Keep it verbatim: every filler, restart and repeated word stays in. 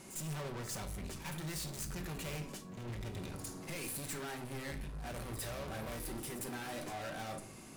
See how it works out for you. After this, you just click OK, and you're good to go. Hey, Future Ryan here at a hotel. My wife and kids and I are out